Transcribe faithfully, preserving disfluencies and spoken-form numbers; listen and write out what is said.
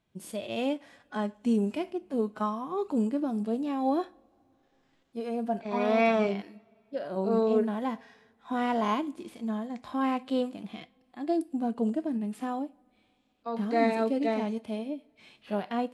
Sẽ, ờ, tìm các cái từ có cùng cái vần với nhau á. Như em vần oa chẳng À, hạn, ví dụ em ừ. nói là hoa lá thì chị sẽ nói là thoa kem chẳng hạn. Đó, cái và cùng cái vần đằng sau ấy. Đó, OK, mình sẽ chơi cái trò OK. như thế. Rồi ai